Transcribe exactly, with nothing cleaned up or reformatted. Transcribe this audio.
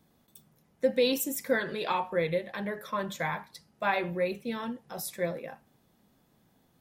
The base is currently operated under contract by Raytheon Australia.